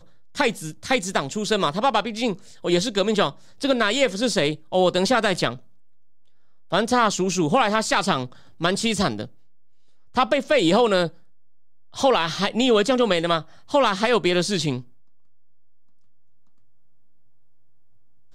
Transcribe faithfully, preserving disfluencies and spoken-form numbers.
太子太子党出身嘛，他爸爸毕竟哦也是革命者。这个拿耶夫是谁？哦，我等一下再讲。反正他叔叔后来他下场蛮凄惨的，他被废以后呢，后来还你以为这样就没了吗？后来还有别的事情。